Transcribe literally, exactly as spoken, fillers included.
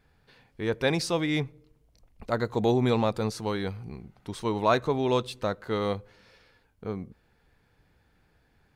je tenisový. Tak ako Bohumil má ten svoj, tú svoju vlajkovú loď, tak